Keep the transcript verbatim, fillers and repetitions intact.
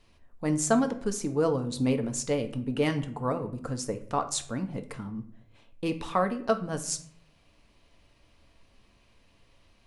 When some of the pussy willows made a mistake and began to grow because they thought spring had come, a party of mus